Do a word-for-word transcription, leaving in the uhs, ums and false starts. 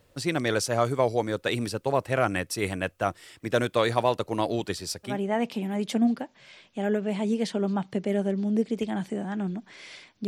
Siinä mielessä ihan hyvä huomio, että ihmiset ovat heränneet siihen, että mitä nyt on ihan valtakunnan uutisissakin. Variedades que yo no he dicho nunca, y ahora los ves allí que son los más peperos del mundo y critican a Ciudadanos, ¿no?